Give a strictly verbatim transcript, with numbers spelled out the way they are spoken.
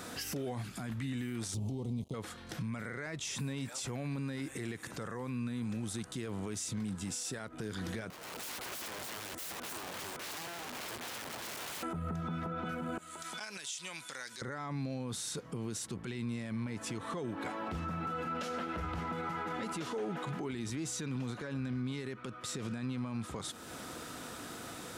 по обилию сборников мрачной, темной электронной музыки восьмидесятых годов. А начнем программу с выступления Мэтью Хоука. Мэтью Хоук более известен в музыкальном мире под псевдонимом Фосфор.